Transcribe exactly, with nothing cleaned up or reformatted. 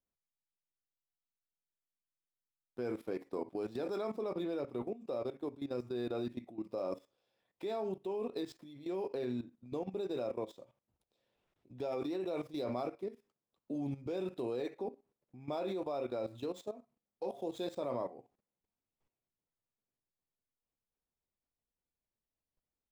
Perfecto, pues ya te lanzo la primera pregunta, a ver qué opinas de la dificultad. ¿Qué autor escribió El nombre de la rosa? ¿Gabriel García Márquez, Humberto Eco, Mario Vargas Llosa o José Saramago?